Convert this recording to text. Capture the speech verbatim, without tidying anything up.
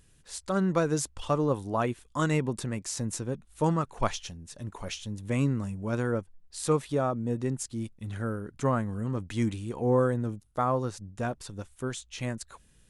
Stunned by this puddle of life, unable to make sense of it, Foma questions, and questions vainly, whether of Sofia Medinsky in her drawing room of beauty, or in the foulest depths of the first chance